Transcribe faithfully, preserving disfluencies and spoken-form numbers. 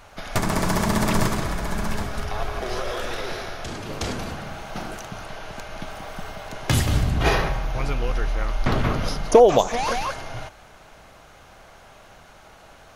One's in Waldrick now. Oh my.